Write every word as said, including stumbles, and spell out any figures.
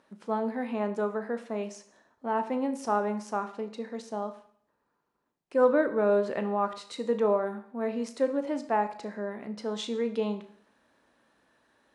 and flung her hands over her face, laughing and sobbing softly to herself. Gilbert rose and walked to the door, where he stood with his back to her until she regained